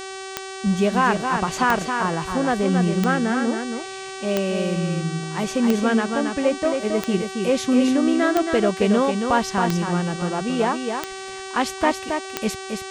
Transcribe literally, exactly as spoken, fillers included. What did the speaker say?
llegar a pasar a la zona del nirvana, ¿no? Eh, a ese nirvana completo, es decir, es un iluminado pero que no pasa al nirvana todavía, hasta que es, es